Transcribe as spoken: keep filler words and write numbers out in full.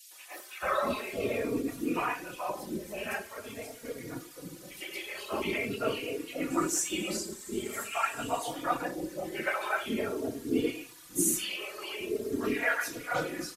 You're going to have you, me, see, me, repair, and